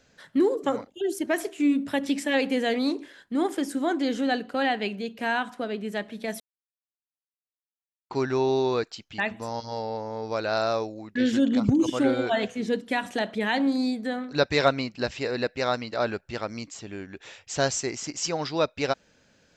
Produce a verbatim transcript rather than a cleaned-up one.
Nous, enfin, toi, Ouais. je sais pas si tu pratiques ça avec tes amis. Nous, on fait souvent des jeux d'alcool avec des cartes ou avec des applications. Colo, euh, Exact. typiquement, voilà, ou des Le jeux jeu de du cartes comme bouchon le, avec les jeux de cartes, la pyramide. la pyramide, la, fi- la pyramide. Ah, le pyramide, c'est le, le- ça, c'est, c'est- si on joue à pyramide.